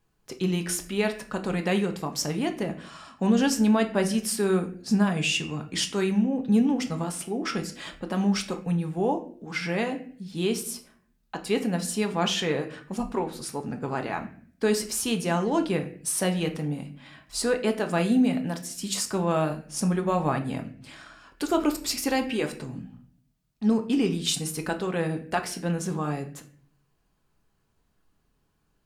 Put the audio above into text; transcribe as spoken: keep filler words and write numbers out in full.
или эксперт, который дает вам советы, он уже занимает позицию знающего, и что ему не нужно вас слушать, потому что у него уже есть ответы на все ваши вопросы, условно говоря. То есть все диалоги с советами, все это во имя нарциссического самолюбования. Тут вопрос к психотерапевту, ну или личности, которая так себя называет.